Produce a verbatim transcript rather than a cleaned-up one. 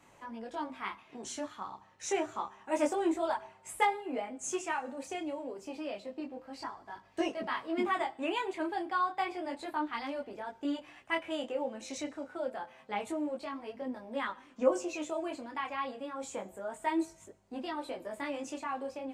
这样的一个状态，嗯、吃好睡好，而且松韵说了，三元七十二度鲜牛乳其实也是必不可少的，对对吧？因为它的营养成分高，但是呢脂肪含量又比较低，它可以给我们时时刻刻的来注入这样的一个能量。尤其是说，为什么大家一定要选择三，一定要选择三元七十二度鲜牛乳？